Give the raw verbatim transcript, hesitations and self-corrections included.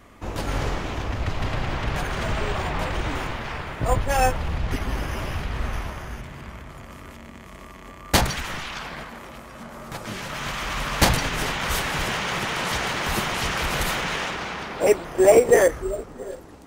Okay. Hey, Blazer.